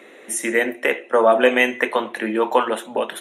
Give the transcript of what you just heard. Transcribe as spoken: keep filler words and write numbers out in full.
El incidente probablemente contribuyó con los votos.